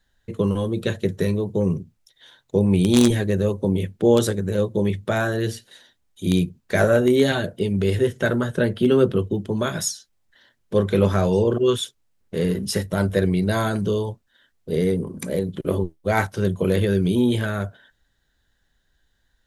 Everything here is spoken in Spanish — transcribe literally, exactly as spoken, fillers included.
económicas que tengo con, con mi hija, que tengo con mi esposa, que tengo con mis padres. Y cada día, en vez de estar más tranquilo, me preocupo más, porque los ahorros eh, se están terminando, eh, el- los gastos del colegio de mi hija.